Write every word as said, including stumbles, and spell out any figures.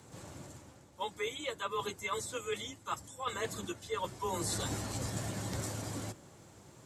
Pompéi a d'abord été ensevelie par trois mètres de pierres ponces.